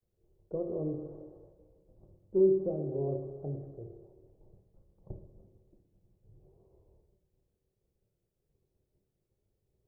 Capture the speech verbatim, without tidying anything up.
Gott uns durch sein Wort anspricht.